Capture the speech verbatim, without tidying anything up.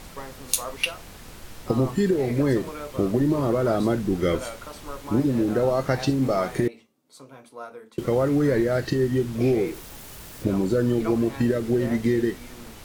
Omupiira omweru ogulimu amabala amaddugavu guli munda w'akatimba akeeka. Waliwo yali ateebye ggoolo mu muzannyo gw'omupiira gw'ebigere.